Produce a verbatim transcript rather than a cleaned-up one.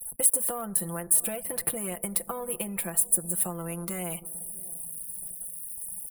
Mister Thornton went straight and clear into all the interests of the following day.